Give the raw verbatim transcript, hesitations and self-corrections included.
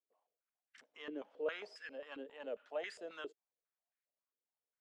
in a place in a, in a, in a place in this